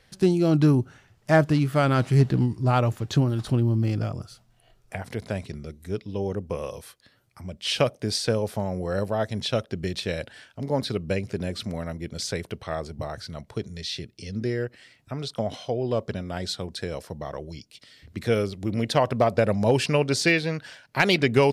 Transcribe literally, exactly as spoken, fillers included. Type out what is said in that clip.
thing you gonna do after you find out you hit the lotto for two hundred twenty-one million dollars? After thanking the good Lord above, I'm going to chuck this cell phone wherever I can chuck the bitch at. I'm going to the bank the next morning. I'm getting a safe deposit box, and I'm putting this shit in there. I'm just going to hole up in a nice hotel for about a week. Because when we talked about that emotional decision, I need to go